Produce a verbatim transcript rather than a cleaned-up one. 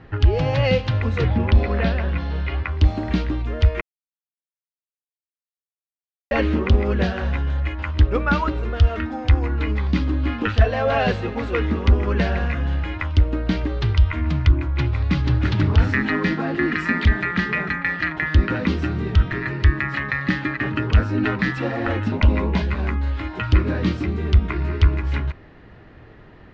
Yeah, uso dura. Dula. Noma unzima kakhulu. Uhlala wazi kuzodlula. Wazi nokubalisa inkinga. Kufika izinyembezi. Wazi nokuthetha inkinga. Kufika izinyembezi.